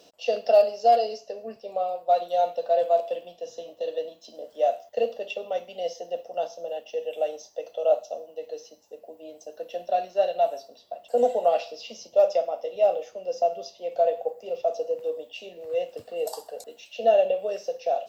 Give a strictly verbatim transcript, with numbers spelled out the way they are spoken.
Centralizarea este ultima variantă care v-ar permite să interveniți imediat. Cred că cel mai bine este să depun asemenea cereri la inspectorat sau unde găsiți de cuviință, că centralizare n-aveți cum să faceți. Că nu cunoașteți și situația materială și unde s-a dus fiecare copil față de domiciliu, et cetera, et cetera. Deci cine are nevoie să ceară.